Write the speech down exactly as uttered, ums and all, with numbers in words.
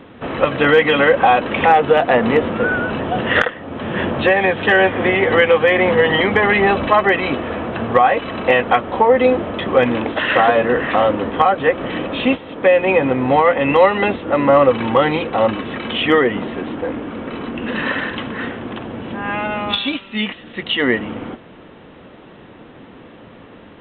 of the regular at Casa Anister. Jen is currently renovating her Newberry Hills property, right? And according to an insider on the project, she's spending a more enormous amount of money on the security system. Uh, she seeks security.